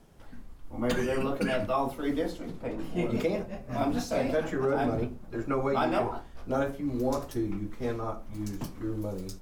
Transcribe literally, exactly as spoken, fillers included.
Well, maybe they're looking at all three districts paying for it. You can't. I'm just saying. That's your road I'm, money. There's no way you I know. Can. Not if you want to. You cannot use your money